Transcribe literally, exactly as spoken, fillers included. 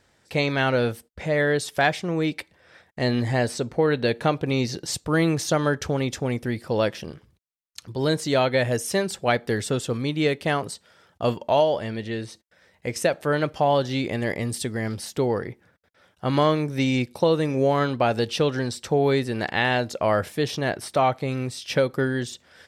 came out of Paris Fashion Week and has supported the company's Spring-Summer twenty twenty-three collection. Balenciaga has since wiped their social media accounts of all images, except for an apology in their Instagram story. Among the clothing worn by the children's toys in the ads are fishnet stockings, chokers,